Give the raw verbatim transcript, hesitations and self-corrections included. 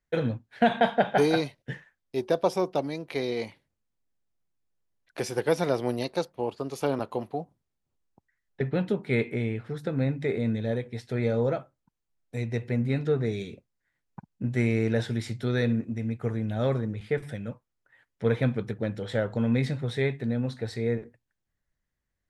Infierno. Sí, ¿y te ha pasado también que, que se te cansan las muñecas por tanto estar en la compu? Te cuento que eh, justamente en el área que estoy ahora, eh, dependiendo de, de la solicitud de, de mi coordinador, de mi jefe, ¿no? Por ejemplo, te cuento, o sea, cuando me dicen, José, tenemos que hacer